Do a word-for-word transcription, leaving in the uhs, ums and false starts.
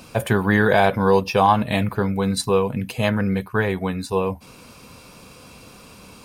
after Rear Admiral John Ancrum Winslow and Cameron McRae Winslow.